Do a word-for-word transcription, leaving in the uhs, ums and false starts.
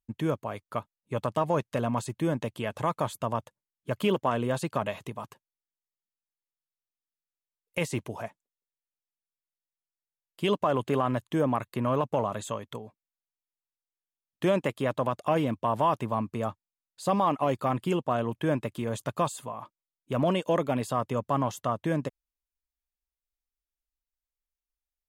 työpaikka, jota tavoittelemasi työntekijät rakastavat ja kilpailijasi kadehtivat. Esipuhe. Kilpailutilanne työmarkkinoilla polarisoituu. Työntekijät ovat aiempaa vaativampia, samaan aikaan kilpailu työntekijöistä kasvaa, ja moni organisaatio panostaa työntekijöistä.